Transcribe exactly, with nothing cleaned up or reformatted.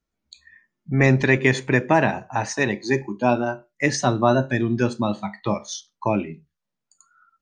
Mentre que es prepara a ser executada, és salvada per un dels malfactors, Colin.